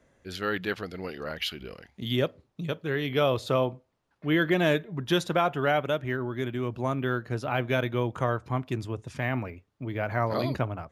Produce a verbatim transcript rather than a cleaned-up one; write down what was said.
is very different than what you're actually doing. Yep. Yep. There you go. So we are going to, we're just about to wrap it up here. We're going to do a blunder because I've got to go carve pumpkins with the family. We got Halloween oh. coming up.